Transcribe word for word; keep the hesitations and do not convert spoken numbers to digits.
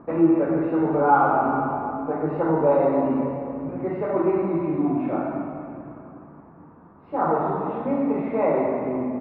perché siamo bravi, perché siamo belli, perché siamo degni di fiducia. Siamo semplicemente scelti